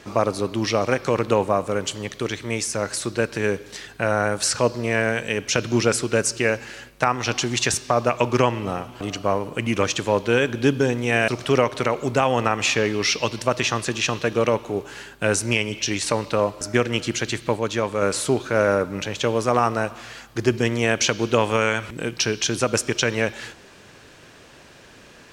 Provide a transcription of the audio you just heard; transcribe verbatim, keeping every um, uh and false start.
Bardzo duża, rekordowa wręcz w niektórych miejscach Sudety wschodnie, Przedgórze Sudeckie. Tam rzeczywiście spada ogromna liczba, ilość wody. Gdyby nie struktura, którą udało nam się już od dwa tysiące dziesiątego roku zmienić, czyli są to zbiorniki przeciwpowodziowe, suche, częściowo zalane, gdyby nie przebudowy czy, czy zabezpieczenie